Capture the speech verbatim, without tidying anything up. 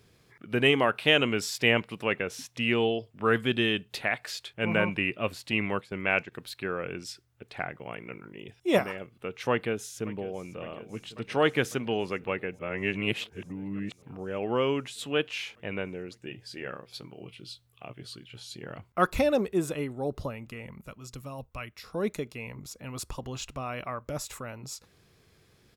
The name Arcanum is stamped with like a steel riveted text, and uh-huh. then the Of Steamworks and Magic Obscura is a tagline underneath. Yeah. And they have the Troika symbol, Troika, and the Troika, which Troika, the Troika symbol is like like a railroad switch, and then there's the Sierra symbol, which is obviously just Sierra. Arcanum is a role-playing game that was developed by Troika Games and was published by our best friends